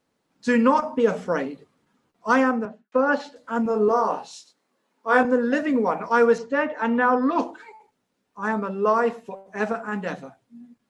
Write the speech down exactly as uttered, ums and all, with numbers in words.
Do not be afraid. I am the first and the last. I am the living one. I was dead, and now look, I am alive forever and ever.